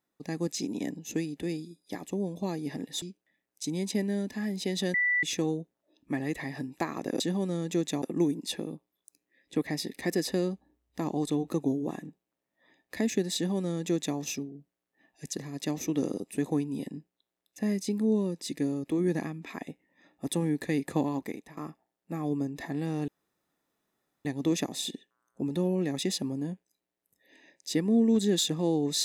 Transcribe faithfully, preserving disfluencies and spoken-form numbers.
我待过几年，所以对亚洲文化也很熟悉。几年前呢，他和先生修买了一台很大的，之后呢就交露营车，就开始开着车到欧洲各国玩。开学的时候呢就教书，而在他教书的最后一年，在经过几个多月的安排，呃，终于可以扣奥给他。那我们谈了两个多小时，我们都聊些什么呢？节目录制的时候是